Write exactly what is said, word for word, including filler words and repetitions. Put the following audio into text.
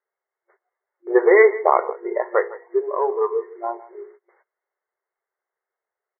In the very start of the effort to swim over was nonsense.